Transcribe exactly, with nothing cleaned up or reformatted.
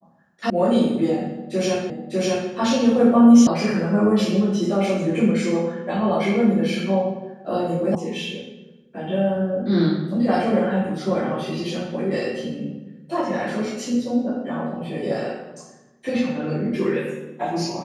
它模拟一遍，就是就是它甚至会帮你老师可能会问什么问题，到时候你就这么说，然后老师问你的时候，呃，你回答解释。反正嗯，总体来说人还不错，然后学习生活也挺大体来说是轻松的，然后同学也非常的乐于助人，还不错。